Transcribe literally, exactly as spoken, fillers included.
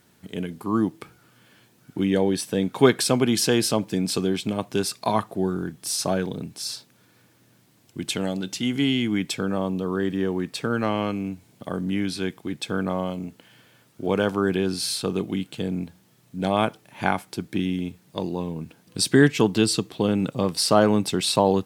in a group, we always think, quick, somebody say something so there's not this awkward silence. We turn on the T V, we turn on the radio, we turn on our music, we turn on whatever it is so that we can not have to be alone. The spiritual discipline of silence or solitude